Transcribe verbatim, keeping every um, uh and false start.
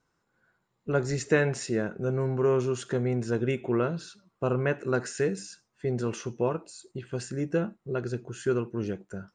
L'existència de nombrosos camins agrícoles permet l'accés fins als suports i facilita l'execució del projecte.